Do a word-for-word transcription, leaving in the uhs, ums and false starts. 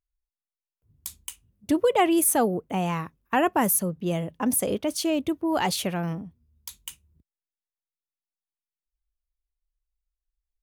Dubu ɗari sau ɗaya a raba sau biyar, amsa ita ce dubu ashirin.